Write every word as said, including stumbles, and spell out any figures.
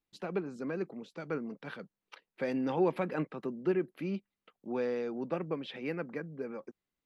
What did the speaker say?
مستقبل الزمالك ومستقبل المنتخب. فان هو فجأة انت تتضرب فيه و- وضربة مش هينة بجد.